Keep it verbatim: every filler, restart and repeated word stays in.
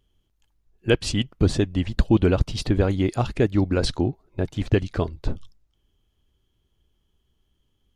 L'abside possède des vitraux de l'artiste verrier Arcadio Blasco, natif d'Alicante.